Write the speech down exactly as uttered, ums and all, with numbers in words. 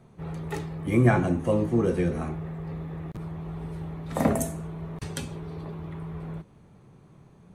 营养很丰富的这个汤。